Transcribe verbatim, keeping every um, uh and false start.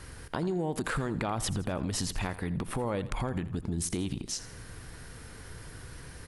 I knew all the current gossip about Missus Packard before I had parted with Miz Davies.